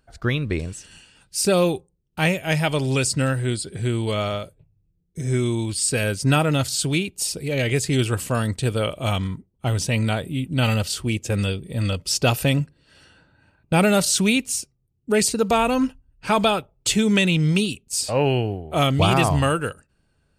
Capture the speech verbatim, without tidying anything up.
It's green beans. So I, I have a listener who's who uh, who says not enough sweets. Yeah, I guess he was referring to the. Um, I was saying not not enough sweets in the in the stuffing. Not enough sweets. Race to the bottom. How about too many meats? Oh, uh, meat wow. is murder.